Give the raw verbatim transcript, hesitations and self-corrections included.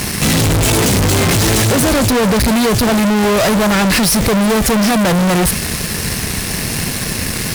وزارة الداخلية تعلن أيضا عن حجز كميات هامة من